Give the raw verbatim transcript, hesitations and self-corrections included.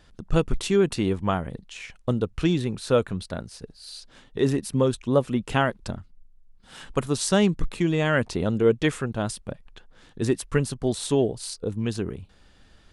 The perpetuity of marriage, under pleasing circumstances, is its most lovely character, but the same peculiarity under a different aspect is its principal source of misery.